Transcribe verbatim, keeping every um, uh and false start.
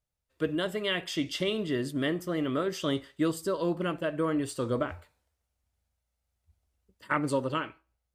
but nothing actually changes mentally and emotionally, you'll still open up that door and you'll still go back. It happens all the time.